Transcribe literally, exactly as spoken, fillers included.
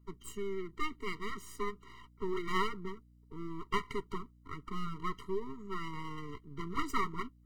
tu t'intéresses au lab, au hackathon, qu'on retrouve euh, de moins en moins